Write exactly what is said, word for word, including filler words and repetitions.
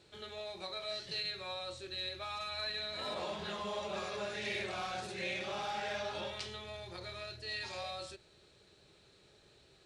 नमो भगवते वासुदेवाय ओम नमो भगवते वासुदेवाय ओम नमो भगवते वासु